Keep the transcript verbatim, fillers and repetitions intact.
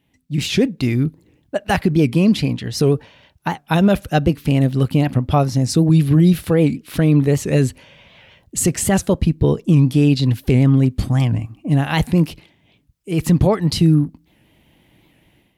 you should do, that, that could be a game changer. So I, I'm a, a big fan of looking at it from positive sense. So we've reframed this as successful people engage in family planning. And I think it's important to